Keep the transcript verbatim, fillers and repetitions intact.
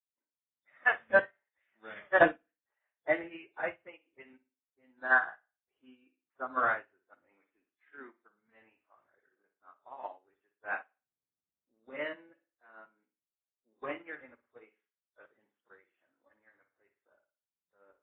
Right. And, and he, I think in in that, he summarizes something which is true for many songwriters, if not all, which is that when um, when you're in a place of inspiration, when you're in a place of,